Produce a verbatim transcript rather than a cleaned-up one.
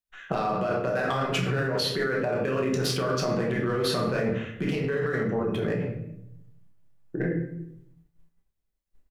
Uh, but, but that entrepreneurial spirit, that ability to start something, to grow something, became very, very important to me. Great.